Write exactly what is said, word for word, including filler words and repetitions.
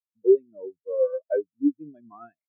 stumbling over. I was losing my mind.